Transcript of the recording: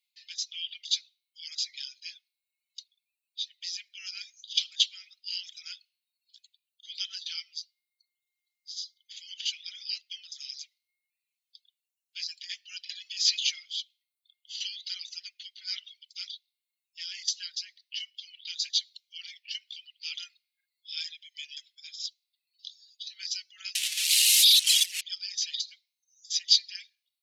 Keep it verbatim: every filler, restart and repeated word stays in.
Metinde olduğum için orası geldi. Şimdi bizim burada çalışmanın altına kullanacağımız fonksiyonları atmamız lazım. Mesela burada dilimleri seçiyoruz. Sol tarafta da popüler komutlar ya da istersek tüm komutları seçip oradaki tüm komutlardan ayrı bir menü yapabiliriz. Şimdi mesela burada yalayı seçtim. Seçince